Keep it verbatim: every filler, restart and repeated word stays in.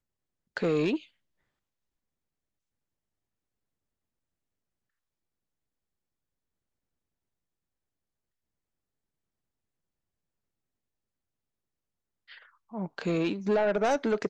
Ok. Ok, la verdad, lo que